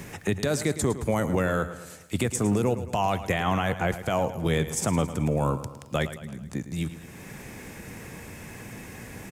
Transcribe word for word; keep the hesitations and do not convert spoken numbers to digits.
It does get to a point where it gets a little bogged down, I, I felt, with some of the more, like, the, you